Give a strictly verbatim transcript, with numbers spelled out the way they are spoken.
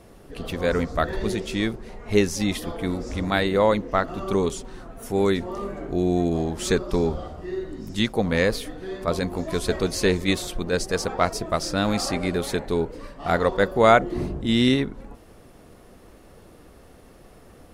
que tiveram impacto positivo. Registro que o que maior impacto trouxe foi o setor de comércio, fazendo com que o setor de serviços pudesse ter essa participação, em seguida o setor agropecuário e